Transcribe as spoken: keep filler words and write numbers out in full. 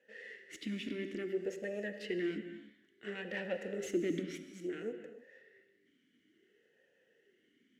s čím Julie teda vůbec není nadšená a dává to na sobě dost znát.